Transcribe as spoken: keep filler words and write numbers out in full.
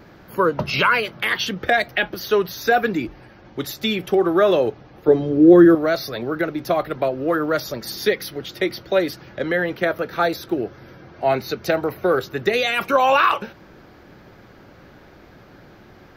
for a giant action-packed episode seventy with Steve Tortorello from Warrior Wrestling. We're going to be talking about Warrior Wrestling six, which takes place at Marian Catholic High School on September first, the day after All Out.